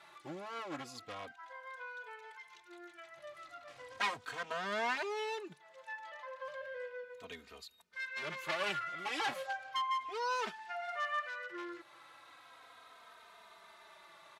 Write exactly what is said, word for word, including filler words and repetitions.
Ooh, this is bad. Oh, come on! Not even close. Then pray and leave! Ah!